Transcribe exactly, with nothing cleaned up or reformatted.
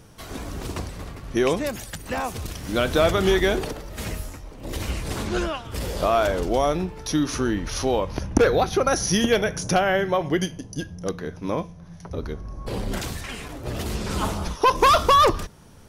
Heal. Tim, now. You gonna die by me again? Alright, one, two, three, four. Wait, watch when I see you next time. I'm with you. Okay, no? Okay.